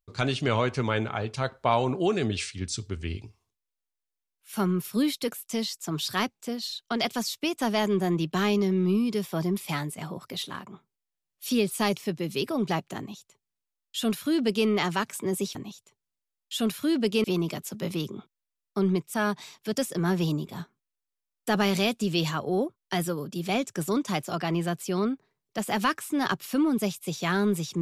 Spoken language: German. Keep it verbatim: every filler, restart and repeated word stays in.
kann ich mir heute meinen Alltag bauen, ohne mich viel zu bewegen. Vom Frühstückstisch zum Schreibtisch und etwas später werden dann die Beine müde vor dem Fernseher hochgeschlagen. Viel Zeit für Bewegung bleibt da nicht. Schon früh beginnen Erwachsene sicher nicht. Schon früh beginnen weniger zu bewegen. Und mit Zar wird es immer weniger. Dabei rät die W H O, also die Weltgesundheitsorganisation, dass Erwachsene ab fünfundsechzig Jahren sich